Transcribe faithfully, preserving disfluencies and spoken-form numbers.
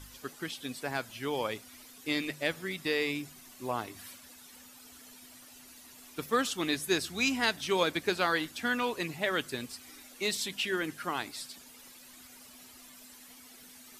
for Christians to have joy in everyday life. The first one is this: we have joy because our eternal inheritance is secure in Christ.